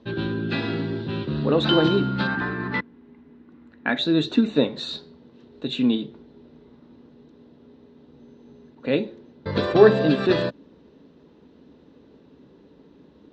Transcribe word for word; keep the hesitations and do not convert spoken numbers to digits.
What else do I need? Actually, there's two things that you need. Okay? The fourth and fifth